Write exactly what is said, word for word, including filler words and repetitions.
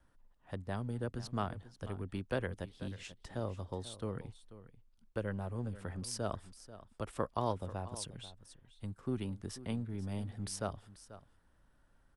had now made up his mind that it would be better that he should tell the whole story. Better not only for himself, but for all the Vavasors, including this angry man himself.